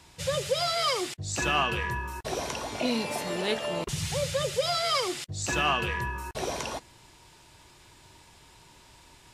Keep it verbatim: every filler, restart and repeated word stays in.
It's a solid. It's liquid. It's a solid.